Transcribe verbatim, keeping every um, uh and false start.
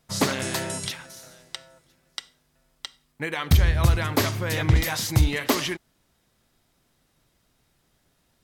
Nedám čaj, ale dám kafe, je mi jasný, jakože